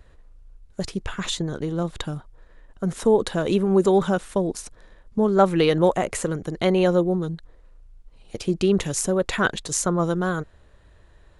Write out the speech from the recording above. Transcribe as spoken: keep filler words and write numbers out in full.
that he passionately loved her, and thought her, even with all her faults, more lovely and more excellent than any other woman, yet he deemed her so attached to some other man.